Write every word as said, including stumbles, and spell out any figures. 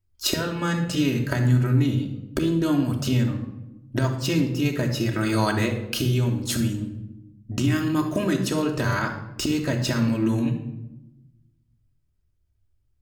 Cal man tye ka nyuto ni piny dong otyeno dok ceng tye ka cito yode ki yomcwiny. Dyang ma kome col tar tye ka camo lum.